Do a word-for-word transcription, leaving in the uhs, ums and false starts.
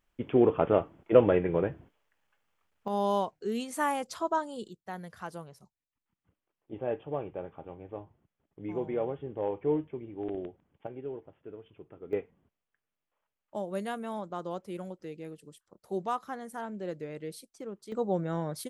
이쪽으로 가자. 이런 마인드인 거네. 어, 의사의 처방이 있다는 가정에서. 이사의 처방이 있다는 가정에서 위거비가 어, 훨씬 더 효율적이고 장기적으로 봤을 때도 훨씬 좋다. 그게 어, 왜냐면 나 너한테 이런 것도 얘기해주고 싶어. 도박하는 사람들의 뇌를 씨티로 찍어보면